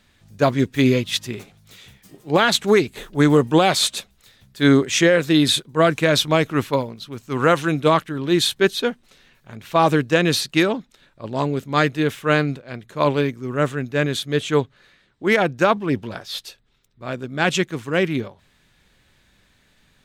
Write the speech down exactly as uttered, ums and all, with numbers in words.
W P H T. Last week, we were blessed to share these broadcast microphones with the Reverend Doctor Lee Spitzer and Father Dennis Gill, along with my dear friend and colleague, the Reverend Dennis Mitchell. We are doubly blessed by the magic of radio.